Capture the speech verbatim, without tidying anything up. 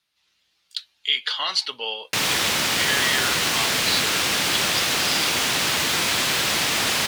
A constable, inferior officer of justice.